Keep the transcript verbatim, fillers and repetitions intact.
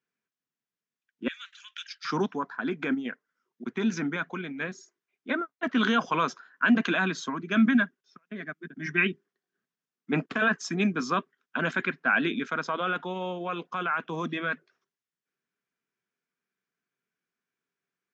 يا اما تحط شروط واضحه للجميع وتلزم بيها كل الناس، يا اما تلغيها وخلاص. عندك الاهلي السعودي جنبنا، السعوديه جنبنا مش بعيد. من ثلاث سنين بالظبط انا فاكر تعليق لفارس عبد الله قال لك اوه والقلعه هدمت.